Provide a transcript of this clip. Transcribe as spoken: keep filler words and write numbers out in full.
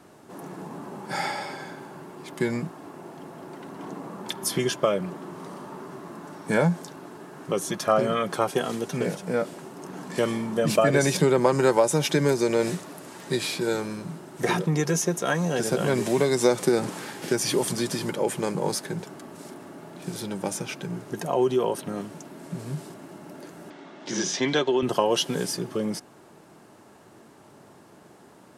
Ich bin... Zwiegespalten. Ja? Was Italien ja. und Kaffee anbetrifft. Ja, ja. Wir haben, wir haben ich bin ja nicht nur der Mann mit der Wasserstimme, sondern ich... Ähm, Wer hat denn dir das jetzt eingeredet? Das hat mir ein Bruder gesagt, der, der sich offensichtlich mit Aufnahmen auskennt. Hier ist so eine Wasserstimme. Mit Audioaufnahmen. Mhm. Dieses Hintergrundrauschen ist übrigens